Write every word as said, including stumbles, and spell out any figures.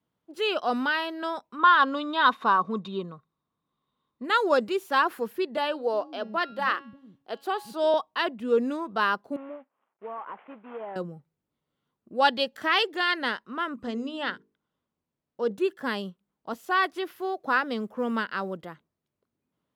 gyee ɔman no maa no nya afahodie no. Na wɔdi saa fofidan wɔ ɛbɔda a ɛtɔ so aduonu baako mu wɔ afe biara mu. Wɔde kae Ghana mampanin a ɔdi kan Ɔsagyefo Kwame Nkrumah awoda.